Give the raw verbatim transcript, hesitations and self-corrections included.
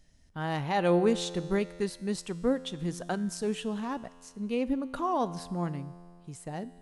I had a wish to break this Mister Birch of his unsocial habits, and gave him a call this morning," he said.